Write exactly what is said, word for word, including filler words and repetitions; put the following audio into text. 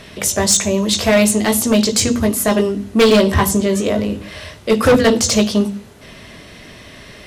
express train, which carries an estimated two point seven million passengers yearly, equivalent to taking